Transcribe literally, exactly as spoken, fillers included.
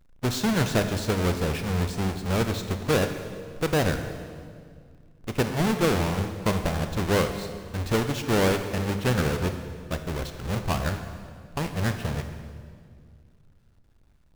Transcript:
The sooner such a civilization receives notice to quit, the better. It can only go on from bad to worse, until destroyed and regenerated, like the Western Empire, by energetic